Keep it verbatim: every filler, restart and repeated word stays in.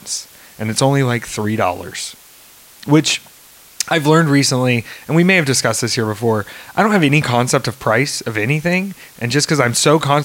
and it's only like three dollars, which I've learned recently, and we may have discussed this here before, I don't have any concept of price of anything, and just because I'm so con-